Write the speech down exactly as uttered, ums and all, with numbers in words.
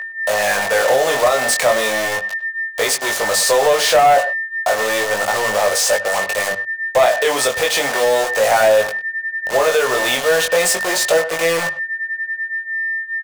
and their only runs coming basically from a solo shot, I believe, and I don't remember how the second one came, but it was a pitching goal. They had one of their relievers basically start the game,